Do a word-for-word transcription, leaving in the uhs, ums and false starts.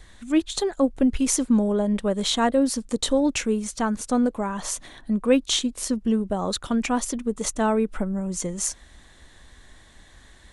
reached an open piece of moorland where the shadows of the tall trees danced on the grass and great sheets of bluebells contrasted with the starry primroses.